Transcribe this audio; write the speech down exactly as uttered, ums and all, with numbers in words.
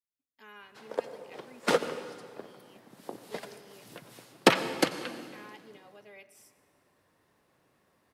Um, you know, like every stage to be really looking at, you know, whether it's